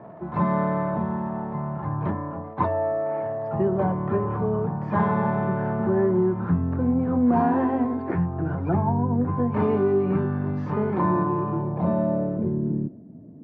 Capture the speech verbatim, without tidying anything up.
Still I pray for a time when you open your mind, and I long to hear you say